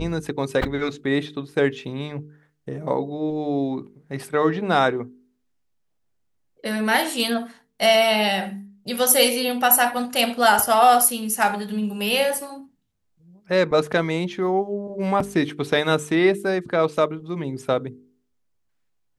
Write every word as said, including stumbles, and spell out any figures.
você consegue ver os peixes tudo certinho. É algo extraordinário. Eu imagino. É, E vocês iriam passar quanto tempo lá? Só assim, sábado e domingo mesmo? É, basicamente o- um macete, tipo, sair na sexta e ficar o sábado e domingo, sabe?